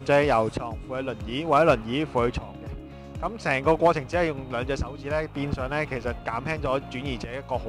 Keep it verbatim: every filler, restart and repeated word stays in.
借由床扶去輪椅，或者輪椅扶去床嘅。咁成個過程只係用兩隻手指咧，變相咧其實減輕咗轉移者一個好